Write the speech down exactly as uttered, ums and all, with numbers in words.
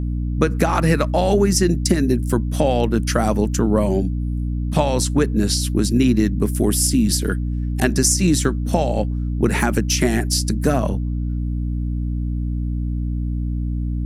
But God had always intended for Paul to travel to Rome. Paul's witness was needed before Caesar, and to Caesar, Paul would have a chance to go.